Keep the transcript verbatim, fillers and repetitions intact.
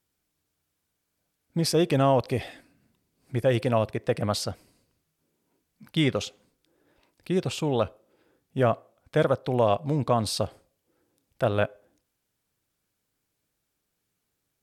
Missä ikinä ootkin, mitä ikinä ootkin tekemässä. Kiitos. Kiitos sulle ja tervetuloa mun kanssa tälle